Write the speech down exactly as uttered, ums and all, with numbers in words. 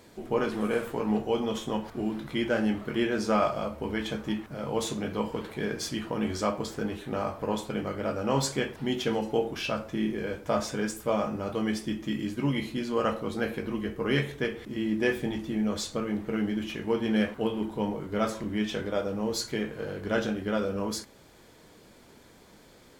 U poreznu reformu, odnosno ukidanjem prireza povećati osobne dohotke svih onih zaposlenih na prostorima grada Novske. Mi ćemo pokušati ta sredstva nadomjestiti iz drugih izvora kroz neke druge projekte i definitivno s prvim prvim iduće godine odlukom Gradskog vijeća grada Novske, građani grada Novske